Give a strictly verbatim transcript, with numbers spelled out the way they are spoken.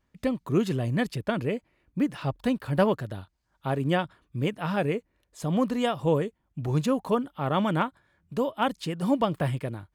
ᱢᱤᱫᱴᱟᱝ cruise liner ᱪᱮᱛᱟᱱ ᱨᱮ ᱢᱤᱫ ᱦᱟᱯᱛᱟᱧ ᱠᱷᱟᱸᱰᱟᱣ ᱟᱠᱟᱫᱟ ᱟᱨ ᱤᱧᱟᱹᱜ ᱢᱮᱫᱦᱟ ᱨᱮ ᱥᱟᱹᱢᱩᱫ ᱨᱮᱭᱟᱜ ᱦᱚᱭ ᱵᱷᱩᱡᱟᱹᱣ ᱠᱷᱚᱱ ᱟᱨᱟᱢᱟᱱᱟᱜ ᱫᱚ ᱟᱨ ᱪᱮᱫ ᱦᱚᱸ ᱵᱟᱝ ᱛᱟᱦᱮᱸ ᱠᱟᱱᱟ ᱾